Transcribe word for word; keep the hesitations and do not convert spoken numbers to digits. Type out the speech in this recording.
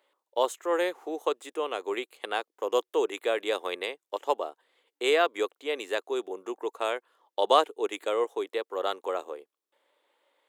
অস্ত্ৰৰে সু-সজ্জিত নাগৰিক সেনাক প্ৰদত্ত অধিকাৰ দিয়া হয়নে অথবা এয়া ব্যক্তিয়ে নিজাকৈ বন্দুক ৰখাৰ অবাধ অধিকাৰৰ সৈতে প্ৰদান কৰা হয়।